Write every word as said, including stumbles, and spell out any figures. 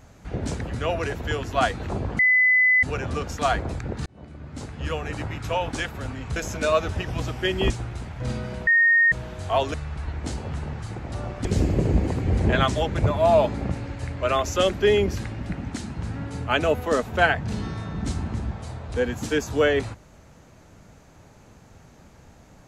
You know what it feels like, what it looks like. You don't need to be told differently. Listen to other people's opinion. I'll listen. And I'm open to all. But on some things, I know for a fact that it's this way.